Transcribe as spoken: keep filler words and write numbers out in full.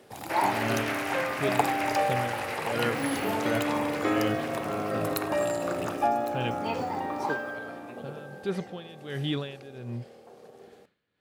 Good, better, kind of uh, disappointed where he landed, and